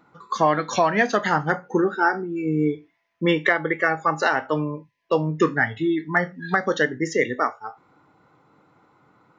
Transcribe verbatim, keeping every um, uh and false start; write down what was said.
ขอขออนุญาตสอบถามครับคุณลูกค้ามีมีการบริการความสะอาดตรงตรงจุดไหนที่ไม่ไม่พอใจเป็นพิเศษหรือเปล่าครับ